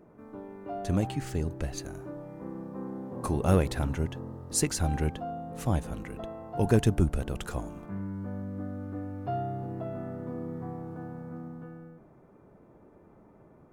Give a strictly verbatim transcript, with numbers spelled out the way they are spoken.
to make you feel better. Call oh eight hundred, six hundred, five hundred or go to bupa dot com.